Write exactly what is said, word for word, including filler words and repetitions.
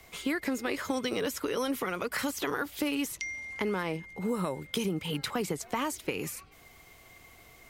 Here comes my holding in a squeal in front of a customer face. And my, whoa, getting paid twice as fast face.